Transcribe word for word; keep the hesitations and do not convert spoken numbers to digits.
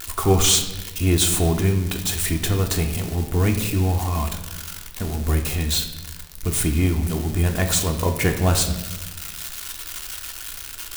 Of course, he is foredoomed to futility. It will break your heart. It will break his. But for you, it will be an excellent object lesson.